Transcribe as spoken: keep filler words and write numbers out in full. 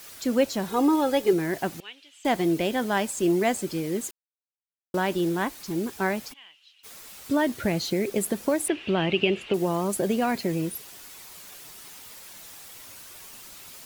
to which a homooligomer of one to seven beta-lysine residues, lydine lactam, are attached. Blood pressure is the force of blood against the walls of the arteries.